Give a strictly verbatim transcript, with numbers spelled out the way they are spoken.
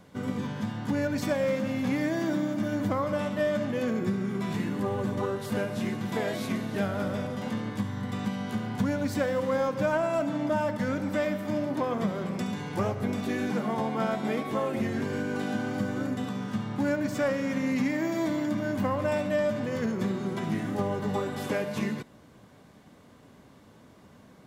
Will he say to you, move on, I never knew you were the works that you confess you've done? Will he say, well done, my good and faithful one, welcome to the home I've made for you? Will he say to you, move on, I never knew you were the works that you